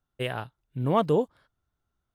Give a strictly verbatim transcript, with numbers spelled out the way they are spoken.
ᱱᱚᱶᱟ ᱫᱚ